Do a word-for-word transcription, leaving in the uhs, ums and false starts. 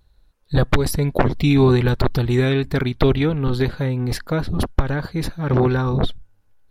La puesta en cultivo de la totalidad del territorio nos deja en escasos parajes arbolados.